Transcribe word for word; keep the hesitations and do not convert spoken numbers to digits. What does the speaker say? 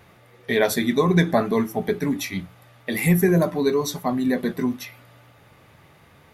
Era seguidor de Pandolfo Petrucci, el jefe de la poderosa familia Petrucci.